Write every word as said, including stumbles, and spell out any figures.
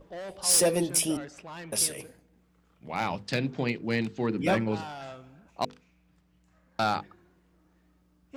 all politicians are slime cancer. Wow, ten-point win for the yep. Bengals. Um, uh,